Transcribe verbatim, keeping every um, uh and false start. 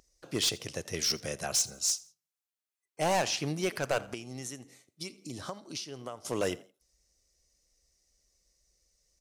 bir şekilde tecrübe edersiniz. Eğer şimdiye kadar beyninizin bir ilham ışığından fırlayıp